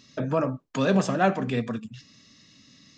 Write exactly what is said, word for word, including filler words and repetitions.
Bueno, podemos hablar porque, porque